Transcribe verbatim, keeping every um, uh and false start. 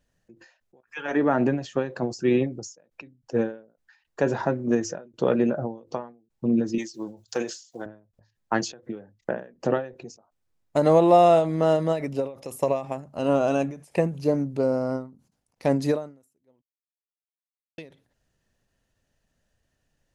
ودي غريبة عندنا شوية كمصريين، بس أكيد آه، كذا حد سألته قال لي لا هو طعمه بيكون لذيذ ومختلف آه، عن شكله يعني. فأنت رأيك إيه صح؟ انا والله ما ما قد جربت الصراحة. انا انا قد كنت جنب آه، كان جيراننا صغير.